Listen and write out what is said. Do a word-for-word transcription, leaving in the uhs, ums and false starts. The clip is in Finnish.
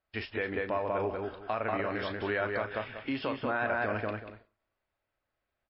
systeemipalvelu arvioinnissa tuli aika isot määrät jonnekin